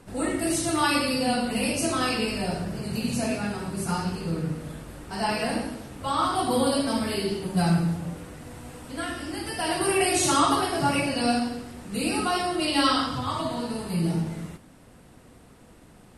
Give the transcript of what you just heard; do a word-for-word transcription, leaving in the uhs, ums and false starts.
ഉത്കൃഷ്ടമായത് മ്ലേച്ഛമായത് എന്ന് തിരിച്ചറിയാൻ നമുക്ക് സാധിക്കുകയുള്ളൂ. അതായത് പാപബോധം നമ്മളിൽ ഉണ്ടാകും. എന്നാൽ ഇന്നത്തെ തലമുറയുടെ ശാപം എന്ന് പറയുന്നത് ദൈവഭയവുമില്ല, പാപബോധവുമില്ല.